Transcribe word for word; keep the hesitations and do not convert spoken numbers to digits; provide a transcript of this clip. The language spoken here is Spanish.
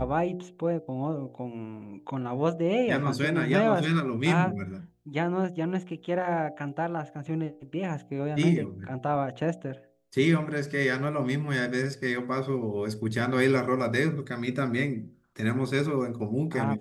Vibes, pues, con, con, con la voz de ella, Ya no suena, canciones ya no nuevas. suena lo mismo, Ah, ¿verdad? ya no es, ya no es que quiera cantar las canciones viejas que Sí, obviamente hombre. cantaba Chester. Sí, hombre, es que ya no es lo mismo y hay veces que yo paso escuchando ahí las rolas de ellos, porque a mí también tenemos eso en común, que a mí Ah,